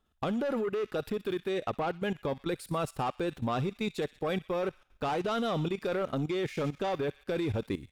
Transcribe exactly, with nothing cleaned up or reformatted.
અંડરવુડે કથિત રીતે અપાર્ટમેન્ટ કોમ્પ્લેક્સમાં સ્થાપિત માહિતી ચેકપોઇન્ટ પર કાયદાના અમલીકરણ અંગે શંકા વ્યક્ત કરી હતી.